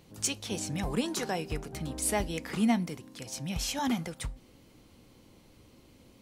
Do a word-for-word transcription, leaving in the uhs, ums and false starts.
묵직해지며 오렌지 가육에 붙은 잎사귀의 그린함도 느껴지며 시원한데